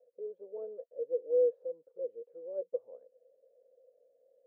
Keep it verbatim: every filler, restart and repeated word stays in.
He was the one, as it were, some pleasure to ride behind.